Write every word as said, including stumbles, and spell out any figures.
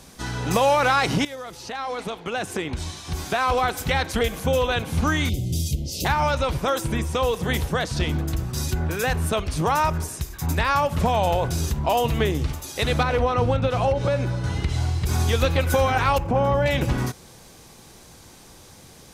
Lord, I hear of showers of blessing. Thou art scattering full and free. Showers of thirsty souls refreshing. Let some drops now fall on me. Anybody want a window to open? You're looking for an outpouring?